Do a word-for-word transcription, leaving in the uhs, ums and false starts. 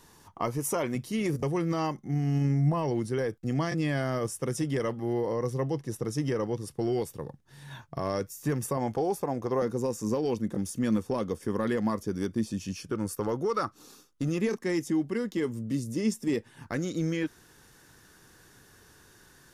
Официальный Киев довольно мало уделяет внимания стратегии разработки, стратегии работы с полуостровом. Тем самым полуостровом, который оказался заложником смены флагов в феврале-марте две тысячи четырнадцатого года. И нередко эти упреки в бездействии, они имеют